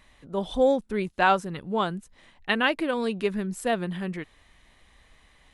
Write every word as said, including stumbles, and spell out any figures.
the whole three thousand at once, and I could only give him seven hundred.